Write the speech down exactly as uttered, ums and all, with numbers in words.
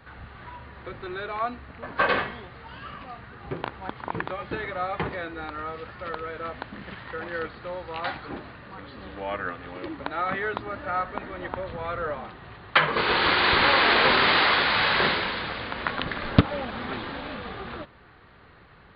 Put the lid on. Don't take it off again then, or I'll start right up. Turn your stove off. There's water on the oil. But now here's what happens when you put water on.